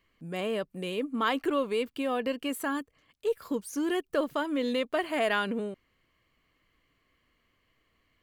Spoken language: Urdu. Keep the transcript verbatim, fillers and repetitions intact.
میں اپنے مائکرو ویو کے آرڈر کے ساتھ ایک خوبصورت تحفہ ملنے پر حیران ہوں۔